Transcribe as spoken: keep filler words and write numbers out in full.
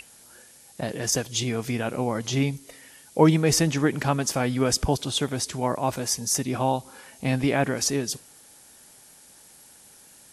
at s f gov dot org. Or you may send your written comments via U S Postal Service to our office in City Hall, and the address is